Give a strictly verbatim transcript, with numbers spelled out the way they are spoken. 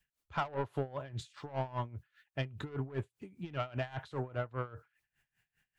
powerful and strong and good with, you know, an axe or whatever.